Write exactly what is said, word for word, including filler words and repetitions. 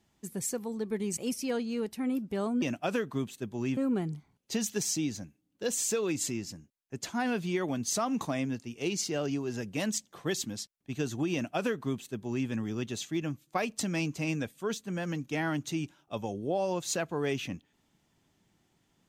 is the Civil Liberties A C L U attorney Bill and other groups that believe Newman. 'Tis the season, the silly season, the time of year when some claim that the A C L U is against Christmas because we and other groups that believe in religious freedom fight to maintain the First Amendment guarantee of a wall of separation.